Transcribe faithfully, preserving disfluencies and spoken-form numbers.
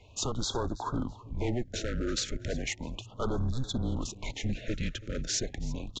satisfy the crew they were clamorous for punishment, and a mutiny was actually headed by the second mate.